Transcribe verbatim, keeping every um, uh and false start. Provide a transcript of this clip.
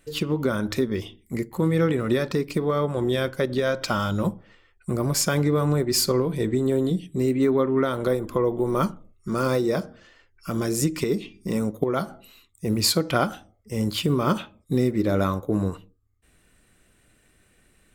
Kibuga Ntebe ng'ekkuumiro lino lyateekebwawo mu myaka gy'ataano nga musangibwamu ebisolo, ebinyonyi n'ebyewalula nga empologoma, maaya, amazike, enkula, emisota, enkima n'ebirala nkumu.